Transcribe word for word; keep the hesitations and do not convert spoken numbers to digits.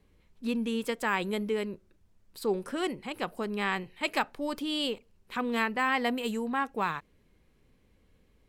ยินดีจะจ่ายเงินเดือนสูงขึ้นให้กับคนงานให้กับผู้ที่ทำงานได้และมีอายุมากกว่า